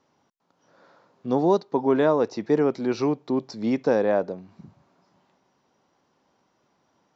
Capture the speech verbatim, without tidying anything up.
ну вот погуляла теперь вот лежу тут вита рядом